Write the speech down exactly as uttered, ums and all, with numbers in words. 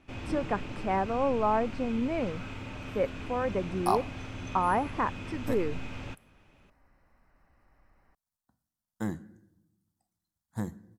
took a kettle large and new, fit for the deed oh. I had to do. Hey, hey,